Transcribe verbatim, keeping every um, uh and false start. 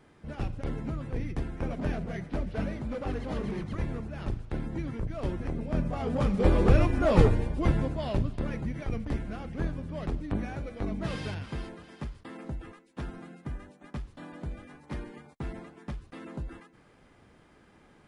Now, second little he got a pass back jump shot. Ain't nobody gonna be bringing them down. Few to go. Take one by one. Gonna let them know. Where's the ball? Looks like you got them beat. Now clear the court. These guys are gonna melt down.